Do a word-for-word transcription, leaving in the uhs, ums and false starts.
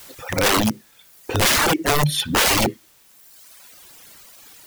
Pray, play and sway.